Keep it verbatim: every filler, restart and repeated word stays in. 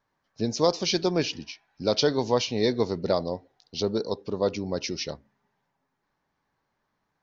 Więc łatwo się domyślić, dlaczego właśnie jego wybrano, żeby odprowadził Maciusia.